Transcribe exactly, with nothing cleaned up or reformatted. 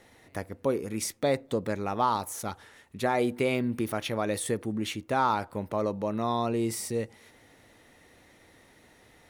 che poi rispetto per Lavazza, già ai tempi faceva le sue pubblicità con Paolo Bonolis.